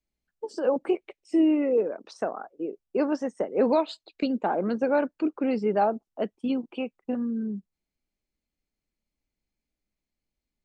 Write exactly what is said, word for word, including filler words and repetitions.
Mas o que é que te. Sei lá, eu, eu vou ser séria, eu gosto de pintar, mas agora, por curiosidade, a ti, o que é que. hum,